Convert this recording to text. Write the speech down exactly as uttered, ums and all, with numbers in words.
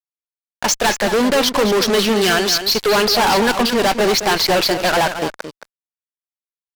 Es tracta d'un dels cúmuls més llunyans, situant-se a una considerable distància del centre galàctic.